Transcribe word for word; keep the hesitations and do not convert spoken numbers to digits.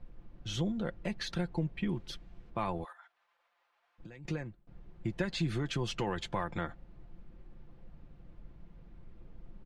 zonder extra compute power. Lenklen, Hitachi Virtual Storage Partner.